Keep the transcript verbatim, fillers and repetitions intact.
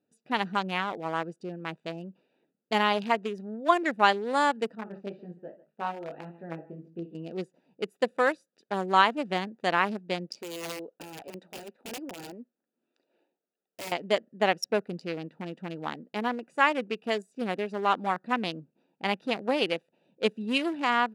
just kinda hung out while I was doing my thing, and I had these wonderful I love the conversations that follow after I've been speaking. It was it's the first, uh, live event that I have been to, uh, in twenty twenty-one, uh, that that I've spoken to in twenty twenty-one, and I'm excited because, you know, there's a lot more coming, and I can't wait. If if you have